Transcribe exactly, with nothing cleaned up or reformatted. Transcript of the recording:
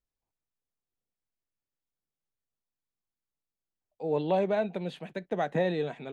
والله بقى انت مش محتاج تبعتها لي، احنا